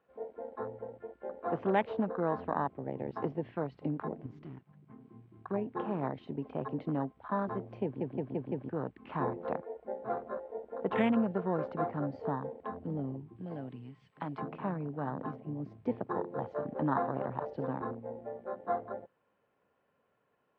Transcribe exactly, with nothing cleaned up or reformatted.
The selection of girls for operators is the first important step. Great care should be taken to know positively good character. The training of the voice to become soft, low, melodious, and to carry well is the most difficult lesson an operator has to learn.